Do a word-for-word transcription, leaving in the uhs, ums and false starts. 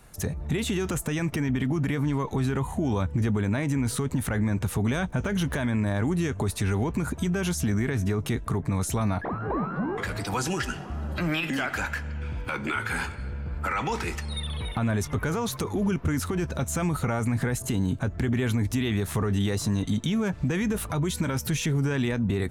Речь идет о стоянке на берегу древнего озера Хула, где были найдены сотни фрагментов угля, а также каменные орудия, кости животных и даже следы разделки крупного слона. Как это возможно? Никак. Никак. Однако, работает. Анализ показал, что уголь происходит от самых разных растений, от прибрежных деревьев вроде ясеня и ивы до видов, обычно растущих вдали от берега.